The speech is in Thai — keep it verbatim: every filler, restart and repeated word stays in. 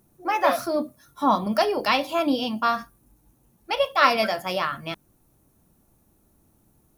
ไม่แต่คือหอมึงก็อยู่ใกล้แค่นี้เองปะไม่ได้ไกลเลยจากสยามเนี่ย